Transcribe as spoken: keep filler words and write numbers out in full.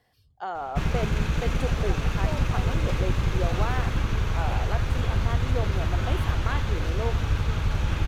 เอ่อเป็นเป็นจุดหนึ่งนะคะที่ทำให้เห็นเลยทีเดียวว่าลัทธิอำนาจนิยมเนี่ยมันไม่สามารถอยู่ในโลก